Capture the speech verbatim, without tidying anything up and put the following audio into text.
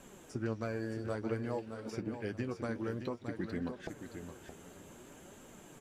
С един от най- най-големи, един от най-големите опити, които има.